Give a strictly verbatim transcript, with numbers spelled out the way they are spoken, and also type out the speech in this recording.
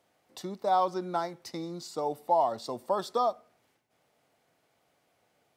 two thousand nineteen so far. So first up,